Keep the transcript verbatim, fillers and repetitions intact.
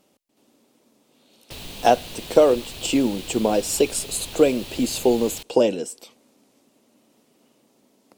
Add the current tune to my six string Peacefulness playlist.